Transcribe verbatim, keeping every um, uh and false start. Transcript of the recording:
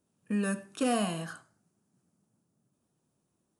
le Caire,